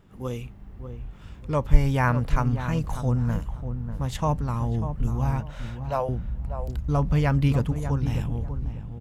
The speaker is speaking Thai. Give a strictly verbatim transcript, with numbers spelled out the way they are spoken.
เว้ยเราพยายามทำให้คนน่ะมาชอบเราหรือว่าเราเราพยายามดีกับทุกคนแล้ว